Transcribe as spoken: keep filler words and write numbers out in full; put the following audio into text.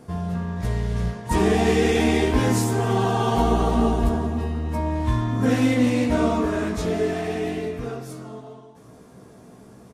David strong, reigning over Jacob's home.